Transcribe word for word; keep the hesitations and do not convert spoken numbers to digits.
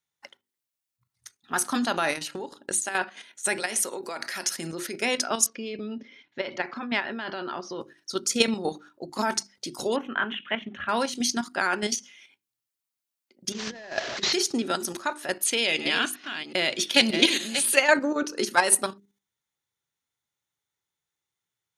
Was kommt da bei euch hoch? Ist da, ist da gleich so, oh Gott, Katrin, so viel Geld ausgeben? Da kommen ja immer dann auch so, so Themen hoch. Oh Gott, die Großen ansprechen, traue ich mich noch gar nicht. Diese Geschichten, die wir uns im Kopf erzählen, ja, äh, ich kenne die sehr gut. Ich weiß noch,